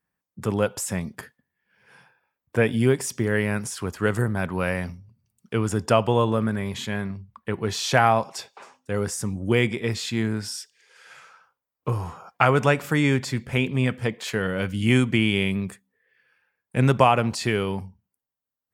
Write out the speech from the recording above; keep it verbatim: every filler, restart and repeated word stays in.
the lip sync that you experienced with River Medway. It was a double elimination. It was Shout. There was some wig issues. Oh, I would like for you to paint me a picture of you being in the bottom two